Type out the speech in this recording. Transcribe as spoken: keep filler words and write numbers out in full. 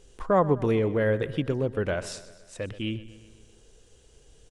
"Probably aware that he delivered us," said he.